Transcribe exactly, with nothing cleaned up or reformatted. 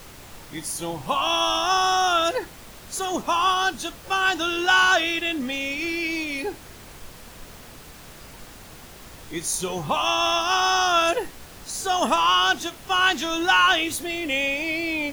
It's so hard, so hard to find the light in me. It's so hard, so hard to find your life's meaning.